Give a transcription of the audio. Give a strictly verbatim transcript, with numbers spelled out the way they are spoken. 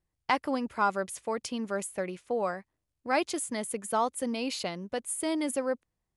Echoing Proverbs fourteen verse thirty-four, righteousness exalts a nation, but sin is a reproach.